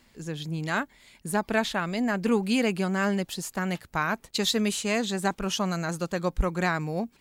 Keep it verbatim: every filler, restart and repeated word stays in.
ze Żnina. Zapraszamy na drugi regionalny przystanek P A D. Cieszymy się, że zaproszono nas do tego programu.